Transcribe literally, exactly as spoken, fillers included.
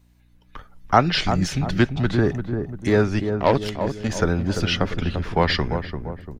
Anschließend widmete er sich ausschließlich seinen wissenschaftlichen Forschungen.